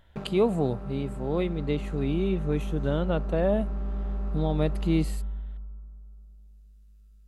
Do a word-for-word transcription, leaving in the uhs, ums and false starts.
Aqui eu vou, e vou e me deixo ir, vou estudando até um momento que